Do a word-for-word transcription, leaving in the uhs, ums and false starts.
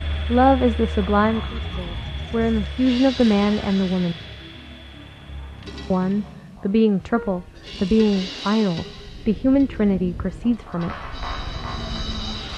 Love is the sublime crystal, wherein the fusion of the man and the woman. One, the being triple, the being final, the human trinity proceeds from it.